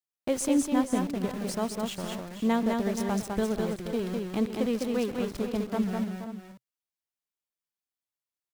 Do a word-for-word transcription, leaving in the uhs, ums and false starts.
It seems nothing to get herself to shore, now that the responsibility of Kitty and Kitty's weight was taken from her.